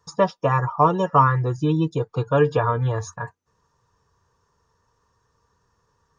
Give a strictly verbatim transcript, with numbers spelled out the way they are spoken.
راستش در حال راه اندازی یک ابتکار جهانی هستن.